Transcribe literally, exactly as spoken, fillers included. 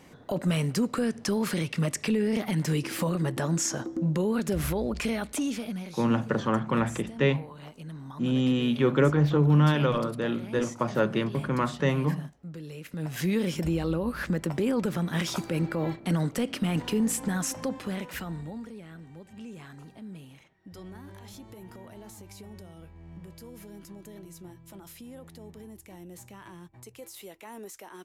Op mijn doeken tover ik met kleur en doe ik vormen dansen. Boorden vol creatieve energie. Con las personas con las que esté. Y yo creo que eso es uno de los, de, de los pasatiempos que más tengo. Beleef mijn vurige dialoog met de beelden van Archipenko en ontdek mijn kunst naast topwerk van Mondriaan, Modigliani en meer. Donna Archipenko en la Section d'Or. Betoverend modernisme vanaf vier oktober in het K M S K A. Tickets via k m s k a